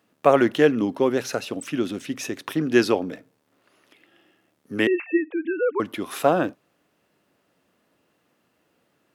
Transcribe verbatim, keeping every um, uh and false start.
par lequel nos conversations philosophiques s'expriment désormais. Mais c'est de désinvolture feinte